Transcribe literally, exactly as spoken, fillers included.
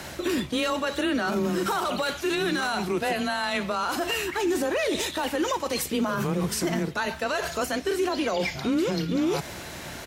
E o bătrână. O bătrână. Pe naiba. Ai năzărâli, că altfel nu mă pot exprima. Vă rog să-mi iertați. Parcă văd că o să întârzi la birou.